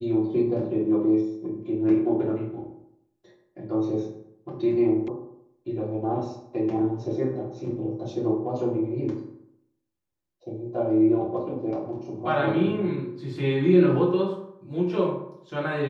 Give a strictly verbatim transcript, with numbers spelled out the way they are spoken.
y un filtro entre lo que es el kirchnerismo, peronismo. Entonces, no tiene uno y los demás tenían sesenta, sí, pero cayeron cuatro divididos. sesenta dividido en cuatro te da mucho más Para votos. mí, si se dividen los votos mucho, se van a